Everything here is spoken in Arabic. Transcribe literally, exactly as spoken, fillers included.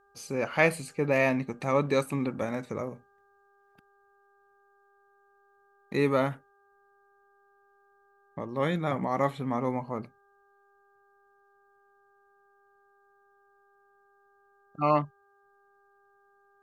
بس حاسس كده يعني كنت هودي اصلا للبيانات في الاول. ايه بقى؟ والله لا، ما اعرفش المعلومه خالص. اه.